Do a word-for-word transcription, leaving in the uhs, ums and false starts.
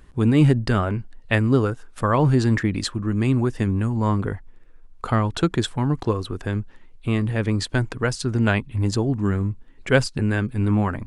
When they had done, and Lilith, for all his entreaties, would remain with him no longer, Carl took his former clothes with him, and, having spent the rest of the night in his old room, dressed in them in the morning.